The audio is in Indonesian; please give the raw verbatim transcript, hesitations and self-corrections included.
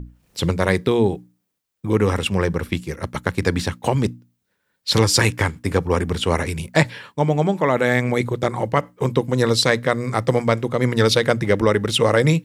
Sementara itu, gue udah harus mulai berpikir apakah kita bisa komit selesaikan tiga puluh hari bersuara ini. Eh, ngomong-ngomong kalau ada yang mau ikutan Opat untuk menyelesaikan atau membantu kami menyelesaikan tiga puluh hari bersuara ini,